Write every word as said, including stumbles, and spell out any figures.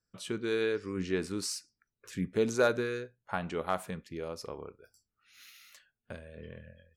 شده، رو ژزوس تریپل زده، پنجاه و هفت امتیاز آورده.